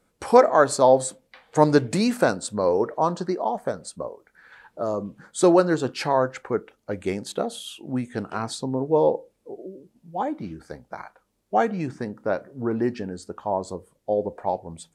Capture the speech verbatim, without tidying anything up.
put ourselves from the defense mode onto the offense mode. Um, so when there's a charge put against us, we can ask someone, well, why do you think that? Why do you think that religion is the cause of all the problems